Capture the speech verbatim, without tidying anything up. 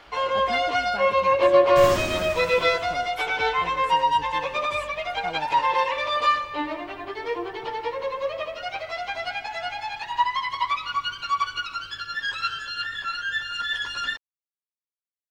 Accompanied by the caption, one of my favorite quotes, Emerson was a genius. However,